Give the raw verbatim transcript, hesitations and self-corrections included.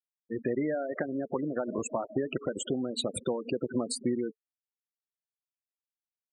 Η εταιρεία έκανε μια πολύ μεγάλη προσπάθεια και ευχαριστούμε σε αυτό και το χρηματιστήριο